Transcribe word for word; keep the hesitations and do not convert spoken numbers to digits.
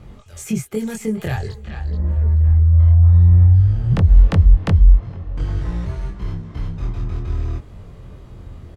Sistema Central.